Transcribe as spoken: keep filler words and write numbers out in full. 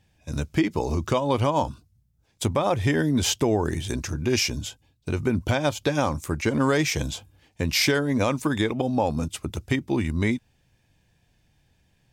and the people who call it home. It's about hearing the stories and traditions that have been passed down for generations and sharing unforgettable moments with the people you meet.